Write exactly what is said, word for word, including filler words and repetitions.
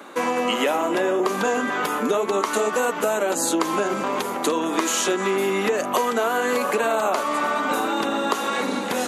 Ja ne umem, mnogo toga da razumem, to više nije onaj grad.